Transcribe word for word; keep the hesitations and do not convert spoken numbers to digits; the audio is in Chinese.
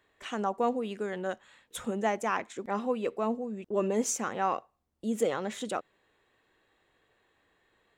看到关乎一个人的存在价值，然后也关乎于我们想要以怎样的视角。